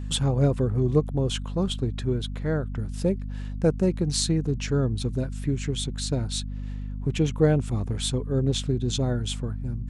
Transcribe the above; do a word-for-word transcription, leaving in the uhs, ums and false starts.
Those, however, who look most closely to his character think that they can see the germs of that future success which his grandfather so earnestly desires for him.